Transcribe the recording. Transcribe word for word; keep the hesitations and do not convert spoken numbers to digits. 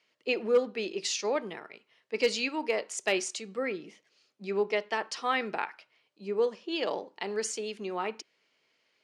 it will be extraordinary because you will get space to breathe. You will get that time back. You will heal and receive new ideas.